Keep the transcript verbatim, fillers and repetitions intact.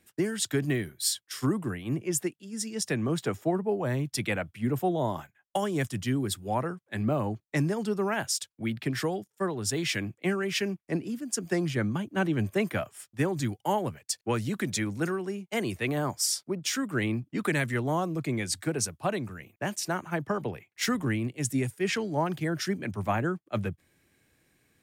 There's good news. TruGreen is the easiest and most affordable way to get a beautiful lawn. All you have to do is water and mow, and they'll do the rest. Weed control, fertilization, aeration, and even some things you might not even think of. They'll do all of it, while you can do literally anything else. With TruGreen, you can have your lawn looking as good as a putting green. That's not hyperbole. TruGreen is the official lawn care treatment provider of the